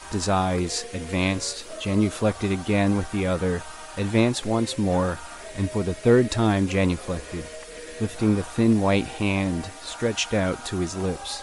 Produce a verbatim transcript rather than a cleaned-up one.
His eyes advanced, genuflected again with the other, advanced once more, and for the third time genuflected, lifting the thin white hand stretched out to his lips.